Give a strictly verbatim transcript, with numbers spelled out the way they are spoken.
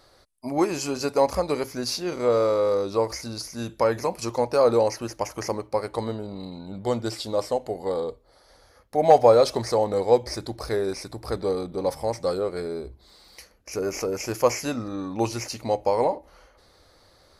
Oui, je- j'étais en train de réfléchir, euh, genre si, si, par exemple je comptais aller en Suisse parce que ça me paraît quand même une, une bonne destination pour, euh, pour mon voyage, comme c'est en Europe, c'est tout près, c'est tout près de, de la France d'ailleurs et c'est c'est- c'est facile logistiquement parlant.